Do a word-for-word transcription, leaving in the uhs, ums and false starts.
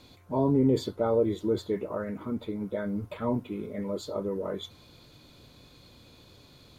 All municipalities listed are in Huntingdon County unless otherwise.